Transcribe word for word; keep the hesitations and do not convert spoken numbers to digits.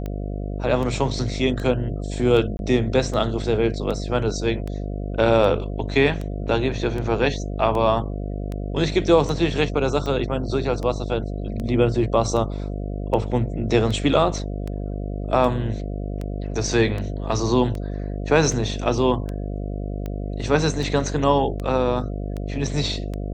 halt einfach nur Chancen kreieren können für den besten Angriff der Welt, so was ich meine. Deswegen, äh, okay, da gebe ich dir auf jeden Fall recht, aber und ich gebe dir auch natürlich recht bei der Sache, ich meine, so ich als Barca-Fan liebe natürlich Barca aufgrund deren Spielart. Ähm, deswegen, also so, ich weiß es nicht, also ich weiß jetzt nicht ganz genau, äh, ich will jetzt nicht